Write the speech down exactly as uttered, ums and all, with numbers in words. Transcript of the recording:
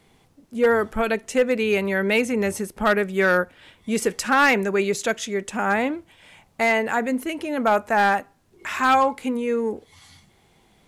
your productivity and your amazingness is part of your use of time, the way you structure your time. And I've been thinking about that. How can you